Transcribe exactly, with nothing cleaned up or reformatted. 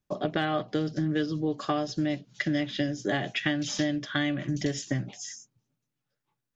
about those invisible cosmic connections that transcend time and distance.